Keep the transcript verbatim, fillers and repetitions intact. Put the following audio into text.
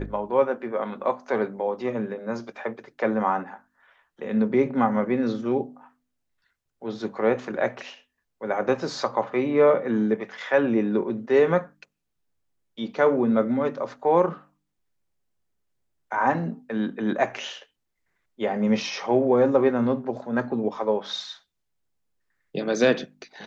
الموضوع ده بيبقى من أكتر المواضيع اللي الناس بتحب تتكلم عنها، لأنه بيجمع ما بين الذوق والذكريات في الأكل والعادات الثقافية اللي بتخلي اللي قدامك يكون مجموعة أفكار عن ال- الأكل. يعني مش هو يلا بينا نطبخ وناكل وخلاص. يا مزاجك.